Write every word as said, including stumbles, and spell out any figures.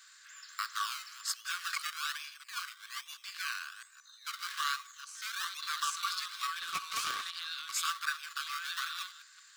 Atau sembilan belas Januari dua ribu dua puluh tiga. Berteman, Sidang Utama Masjid Masjid Pesantren Intan Baru